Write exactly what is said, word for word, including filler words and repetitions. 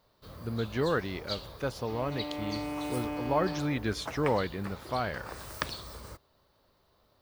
The majority of Thessaloniki was largely destroyed in the fire.